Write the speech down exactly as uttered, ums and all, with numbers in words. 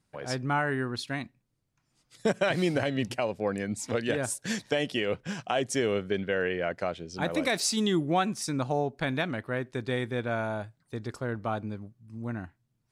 Ways. I admire your restraint. I mean, I mean Californians, but yes, yeah. Thank you. I too have been very uh, cautious. In I my think life. I've seen you once in the whole pandemic, right? The day that uh, they declared Biden the winner.